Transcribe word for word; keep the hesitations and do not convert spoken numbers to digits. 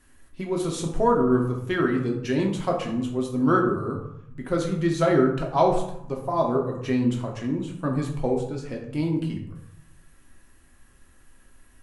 He was a supporter of the theory that James Hutchings was the murderer because he desired to oust the father of James Hutchings from his post as head gamekeeper.